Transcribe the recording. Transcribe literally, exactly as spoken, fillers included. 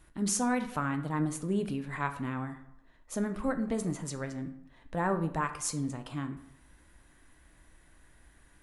I'm sorry to find that I must leave you for half an hour. Some important business has arisen, but I will be back as soon as I can.